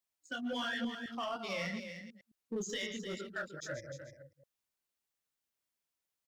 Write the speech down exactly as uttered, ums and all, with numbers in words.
Someone called in who said he was a perpetrator.